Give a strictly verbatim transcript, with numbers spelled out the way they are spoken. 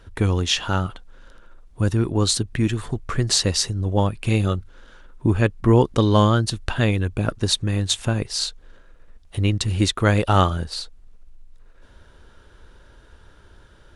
girlish heart, whether it was the beautiful princess in the white gown who had brought the lines of pain about this man's face and into his grey eyes.